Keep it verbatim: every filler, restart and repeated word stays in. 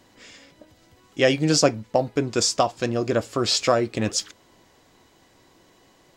Yeah, you can just like bump into stuff and you'll get a first strike and it's